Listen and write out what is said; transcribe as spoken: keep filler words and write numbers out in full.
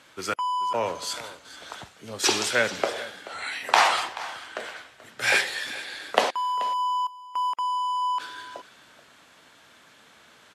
Cause I pause. You know, see what's happening. All right, here we go. We back.